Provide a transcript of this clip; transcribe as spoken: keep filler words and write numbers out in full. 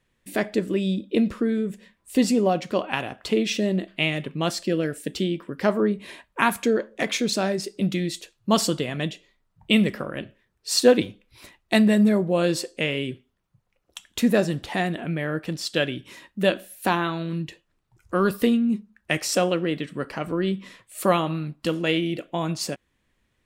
effectively improve physiological adaptation and muscular fatigue recovery after exercise-induced muscle damage in the current study. And then there was a two thousand ten American study that found earthing accelerated recovery from delayed onset